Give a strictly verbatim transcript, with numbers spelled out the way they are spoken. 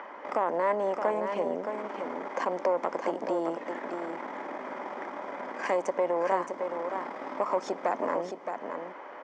ก่อนหน้านี้ก็ยังเห็นทำตัวปกติดีใครจะไปรู้ล่ะว่าเขาคิดแบบนั้นคิดแบบนั้น